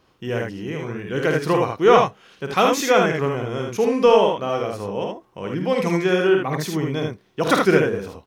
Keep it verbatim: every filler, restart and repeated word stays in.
이야기 오늘 여기까지 들어봤고요. 다음 시간에 그러면은 좀 더 나아가서 어, 일본 경제를 망치고 있는 역작들에 대해서